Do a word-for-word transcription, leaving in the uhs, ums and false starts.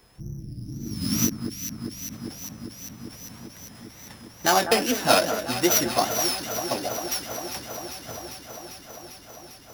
Now I bet you've heard this advice a lot.